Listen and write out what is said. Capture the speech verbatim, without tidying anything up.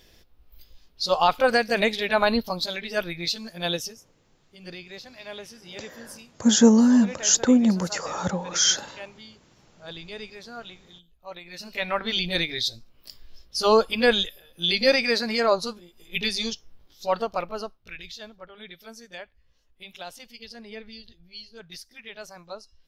So after that, the next data mining functionalities are regression analysis. In the regression analysis, here if you see, пожелаем что-нибудь хорошее. Can be linear regression or, or regression cannot be linear regression. So in a linear regression here also it is used for the purpose of prediction, but only difference is that in classification here we use, we use the discrete data samples,